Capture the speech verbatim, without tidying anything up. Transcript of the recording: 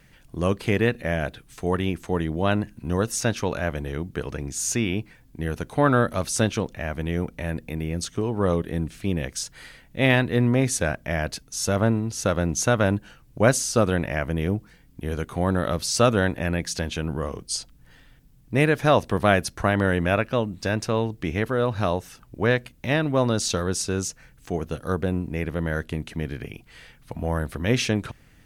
Located at forty forty-one North Central Avenue, Building C, near the corner of Central Avenue and Indian School Road in Phoenix, and in Mesa at seven seventy-seven West Southern Avenue, near the corner of Southern and Extension Roads. Native Health provides primary medical, dental, behavioral health, W I C, and wellness services for the urban Native American community. For more information,